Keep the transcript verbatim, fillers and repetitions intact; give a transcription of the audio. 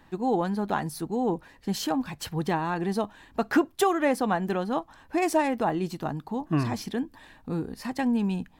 그리고 원서도 안 쓰고 그냥 시험 같이 보자. 그래서 막 급조를 해서 만들어서 회사에도 알리지도 않고 음. 사실은 사장님이